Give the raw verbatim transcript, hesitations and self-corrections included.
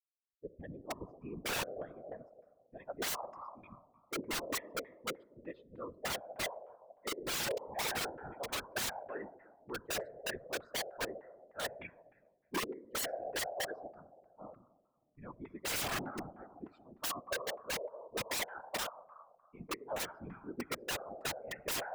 depending on the team they're playing against, depending on the offensive scheme, they will dictate which condition those guys play. It will matter depending on what that plays. We're guessing that it flips that play, and I think we can guess that that plays it. Um, you know, he's a guy on the position on top of the pro, the back, in big time teams, really good stuff on top, and